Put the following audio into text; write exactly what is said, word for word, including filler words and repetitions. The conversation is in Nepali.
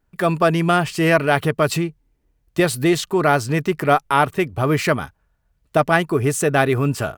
कम्पनीमा सेयर राखेपछि त्यस देशको राजनीतिक र आर्थिक भविष्यमा तपाईँको हिस्सेदारी हुन्छ।